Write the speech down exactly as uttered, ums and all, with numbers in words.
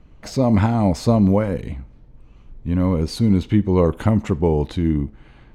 somehow, some way, you know, as soon as people are comfortable to